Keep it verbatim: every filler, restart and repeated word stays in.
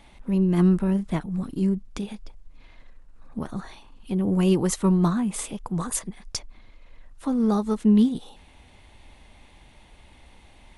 remember that what you did, well, in a way it was for my sake, wasn't it? For love of me.